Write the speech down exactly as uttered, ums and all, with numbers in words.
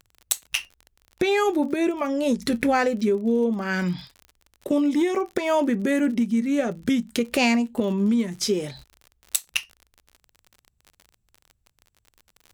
Piny obu bedo mangic tutwal i dye wor man kun lyeto piny obi bedo digri abic keken i kom mia acel.